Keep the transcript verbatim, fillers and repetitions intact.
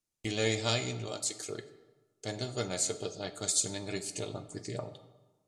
I leihau unrhyw ansicrwydd, penderfynais y byddai cwestiwn enghreifftiol yn fuddiol